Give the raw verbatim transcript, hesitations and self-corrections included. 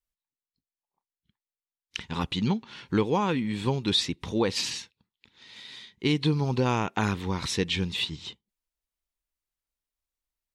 Rapidement, le roi eut vent de ses prouesses et demanda à voir cette jeune fille.